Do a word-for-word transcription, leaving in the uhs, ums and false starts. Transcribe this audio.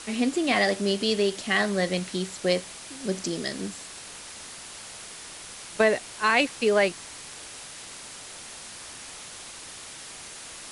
are hinting at it, like maybe they can live in peace with with demons. But I feel like